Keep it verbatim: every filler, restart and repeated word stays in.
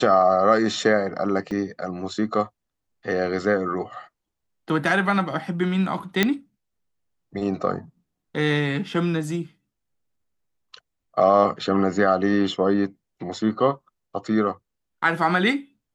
على رأي الشاعر قال لك ايه؟ الموسيقى هي غذاء الروح. طب انت عارف انا بحب مين اكتر تاني؟ مين طيب؟ آه، هشام نزيه. اه، هشام نزيه عليه شوية موسيقى خطيرة. عارف عمل ايه؟